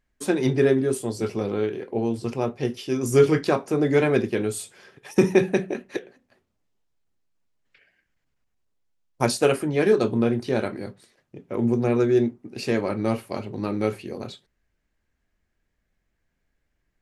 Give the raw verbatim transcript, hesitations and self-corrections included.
Sen indirebiliyorsun zırhları. O zırhlar pek zırhlık yaptığını göremedik henüz. Karşı tarafın yarıyor da bunlarınki yaramıyor. Bunlarda bir şey var, nerf var. Bunlar nerf yiyorlar.